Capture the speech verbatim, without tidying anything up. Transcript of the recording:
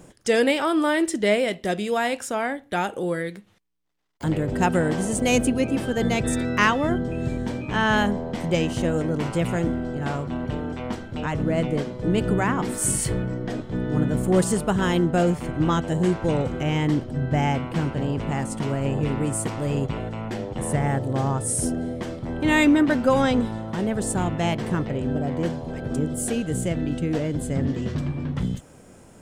Donate online today at W I X R dot org. Undercover. This is Nancy with you for the next hour. Uh, today's show a little different. You know, I'd read that Mick Ralphs, one of the forces behind both Mott the Hoople and Bad Company, passed away here recently. A sad loss. You know, I remember going, I never saw Bad Company, but I did I did see the seventy-two and seventy.